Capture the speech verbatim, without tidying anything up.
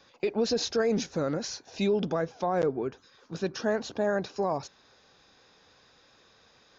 It was a strange furnace, fueled by firewood, with a transparent flask.